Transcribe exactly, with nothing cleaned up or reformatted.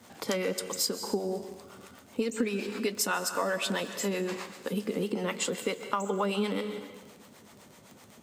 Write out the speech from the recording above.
I tell you, it's what's so cool. He's a pretty good-sized garter snake, too, but he, could, he can actually fit all the way in it.